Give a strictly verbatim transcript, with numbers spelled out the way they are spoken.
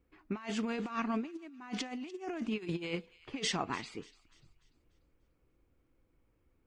مجموعه برنامه مجله رادیویی کشاورزی.